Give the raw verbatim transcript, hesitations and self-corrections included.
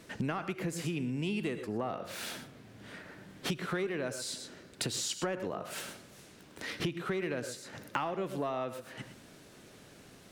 not because he needed love. He created us to spread love. He created us out of love